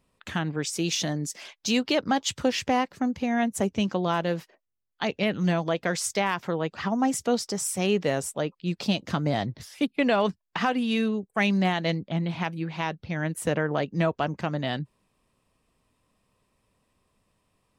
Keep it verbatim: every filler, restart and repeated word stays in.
conversations. Do you get much pushback from parents? I think a lot of, I, I don't know, like our staff are like, how am I supposed to say this? Like, you can't come in, you know, how do you frame that? And, and have you had parents that are like, nope, I'm coming in?